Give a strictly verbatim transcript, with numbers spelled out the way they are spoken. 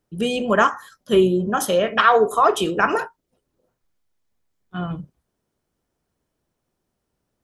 viêm rồi đó thì nó sẽ đau khó chịu lắm á. À.